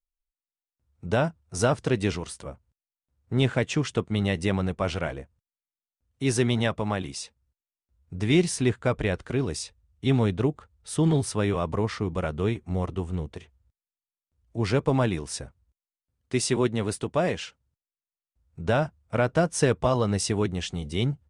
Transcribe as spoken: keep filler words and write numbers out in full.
Да, завтра дежурство. Не хочу, чтоб меня демоны пожрали. И за меня помолись. Дверь слегка приоткрылась, и мой друг сунул свою обросшую бородой морду внутрь. Уже помолился. Ты сегодня выступаешь? Да, ротация пала на сегодняшний день,